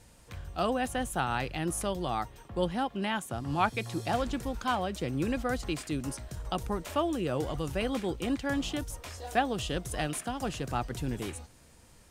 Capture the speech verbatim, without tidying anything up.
O S S I and Solar will help NASA market to eligible college and university students a portfolio of available internships, fellowships, and scholarship opportunities.